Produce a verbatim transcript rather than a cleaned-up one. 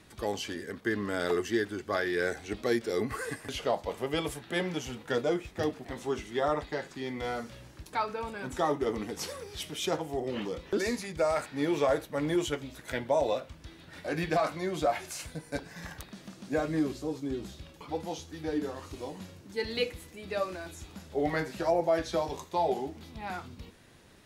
vakantie en Pim uh, logeert dus bij uh, zijn peetoom. Dat is grappig. We willen voor Pim dus een cadeautje kopen en voor zijn verjaardag krijgt hij een... Uh, Kou donut. Een kou donut. Speciaal voor honden. Lindsay daagt Niels uit, maar Niels heeft natuurlijk geen ballen. En die daagt Niels uit. Ja, Niels, dat is Niels. Wat was het idee daarachter dan? Je likt die donut. Op het moment dat je allebei hetzelfde getal roept. Ja.